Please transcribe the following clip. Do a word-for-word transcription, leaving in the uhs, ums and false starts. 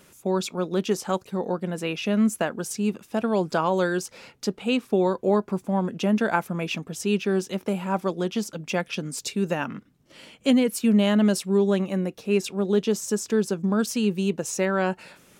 force religious healthcare organizations that receive federal dollars to pay for or perform gender affirmation procedures if they have religious objections to them. In its unanimous ruling in the case Religious Sisters of Mercy v. Becerra,